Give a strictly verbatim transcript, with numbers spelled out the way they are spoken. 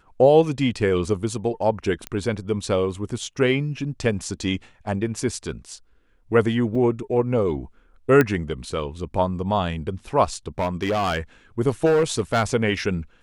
All the details of visible objects presented themselves with a strange intensity and insistence, whether you would or no, urging themselves upon the mind and thrust upon the eye with a force of fascination